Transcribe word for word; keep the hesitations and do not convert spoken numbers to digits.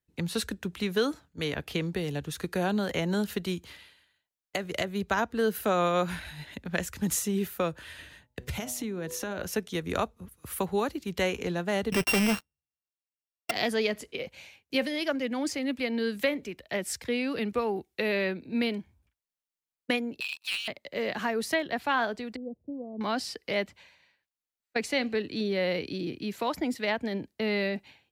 jamen så skal du blive ved med at kæmpe, eller du skal gøre noget andet, fordi er vi, er vi bare blevet for, hvad skal man sige, for passive, at så, så giver vi op for hurtigt i dag, eller hvad er det, du tænker? Altså, jeg, jeg ved ikke, om det nogensinde bliver nødvendigt at skrive en bog, øh, men, men jeg øh, har jo selv erfaret, og det er jo det, jeg skriver om også, at for eksempel i, øh, i, i forskningsverdenen, øh,